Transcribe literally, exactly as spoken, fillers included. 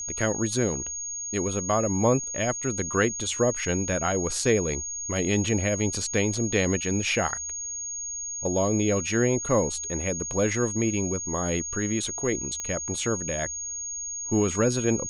The count resumed. It was about a month after the great disruption that I was sailing, my engine having sustained some damage in the shock, along the Algerian coast, and had the pleasure of meeting with my previous acquaintance, Captain Servadac, who was resident